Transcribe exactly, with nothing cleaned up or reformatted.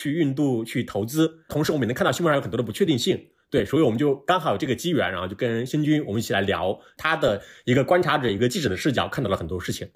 去印度去投资，同时我们也能看到新闻上有很多的不确定性。对，所以我们就刚好有这个机缘，然后就跟新军我们一起来聊他的一个观察者一个记者的视角看到了很多事情。